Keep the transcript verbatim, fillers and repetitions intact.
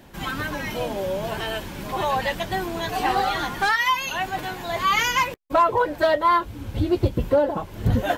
มาห้าโมงโอ้โหโอ้โหเดี๋ยวก็ดึงเลยแถวนี้เฮ้ยมาดึงเลยบางคนเจอหน้าพี่ไม่ติดติ๊กเกอร์หรอ